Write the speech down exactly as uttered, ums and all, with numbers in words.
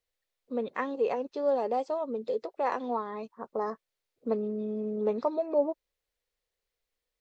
Mình ăn thì ăn trưa là đa số là mình tự túc ra ăn ngoài, hoặc là mình mình có muốn mua búp